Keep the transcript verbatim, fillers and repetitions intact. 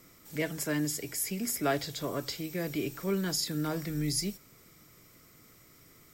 Während seines Exils leitete Ortega die École Nationale de Musique